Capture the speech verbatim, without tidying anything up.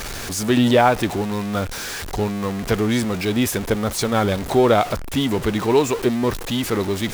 svegliati con un, con un terrorismo jihadista internazionale ancora attivo, pericoloso e mortifero, così